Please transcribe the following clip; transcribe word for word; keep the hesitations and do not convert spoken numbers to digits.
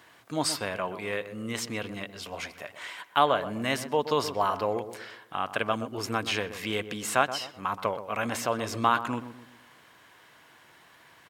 atmosférou je nesmierne zložité. Ale Nesbo to zvládol a treba mu uznať, že vie písať, má to remeselne zmáknuté